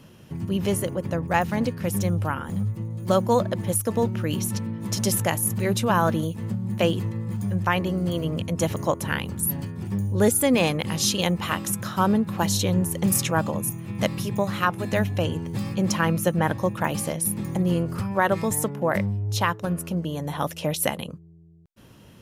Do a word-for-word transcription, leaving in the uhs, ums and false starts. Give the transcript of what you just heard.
We visit with the Reverend Kristen Braun, local Episcopal priest, to discuss spirituality, faith, and finding meaning in difficult times. Listen in as she unpacks common questions and struggles that people have with their faith in times of medical crisis and the incredible support chaplains can be in the healthcare setting.